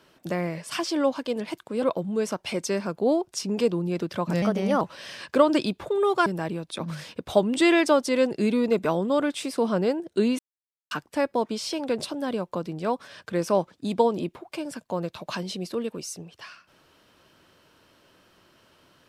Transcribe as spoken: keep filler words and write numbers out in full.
네, 사실로 확인을 했고요. 업무에서 배제하고 징계 논의에도 들어갔거든요. 네네. 그런데 이 폭로가 날이었죠. 음. 범죄를 저지른 의료인의 면허를 취소하는 의 박탈법이 시행된 첫날이었거든요. 그래서 이번 이 폭행 사건에 더 관심이 쏠리고 있습니다.